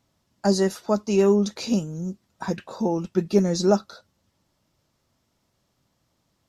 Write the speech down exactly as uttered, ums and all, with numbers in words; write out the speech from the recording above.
As if what the old king had called beginner's luck.